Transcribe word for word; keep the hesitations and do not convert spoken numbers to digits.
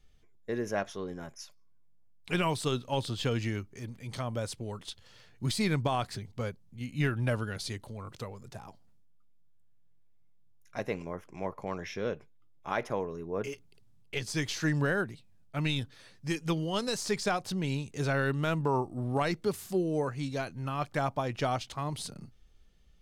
It is absolutely nuts. It also also shows you in, in combat sports, we see it in boxing, but you're never going to see a corner throw in the towel. I think more more corners should. I totally would. It, it's an extreme rarity. I mean, the the one that sticks out to me is I remember right before he got knocked out by Josh Thompson,